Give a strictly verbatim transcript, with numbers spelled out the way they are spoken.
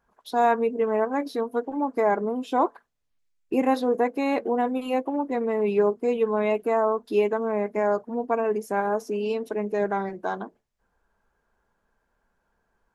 O sea, mi primera reacción fue como quedarme en shock y resulta que una amiga como que me vio que yo me había quedado quieta, me había quedado como paralizada así enfrente de la ventana.